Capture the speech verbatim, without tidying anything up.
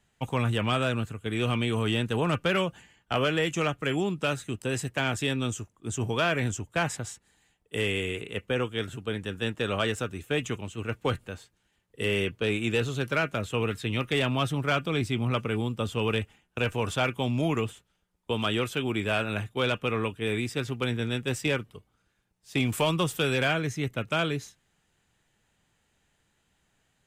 con las llamadas de nuestros queridos amigos oyentes. Bueno, espero haberle hecho las preguntas que ustedes están haciendo en sus, en sus hogares, en sus casas. Eh, espero que el superintendente los haya satisfecho con sus respuestas. Eh, y de eso se trata. Sobre el señor que llamó hace un rato, le hicimos la pregunta sobre reforzar con muros, con mayor seguridad en las escuelas, pero lo que dice el superintendente es cierto. Sin fondos federales y estatales,